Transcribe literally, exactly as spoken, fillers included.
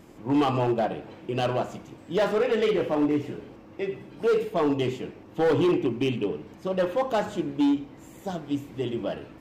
rumor mongering in Arua City. He has already laid a foundation, a great foundation for him to build on. So the focus should be service delivery.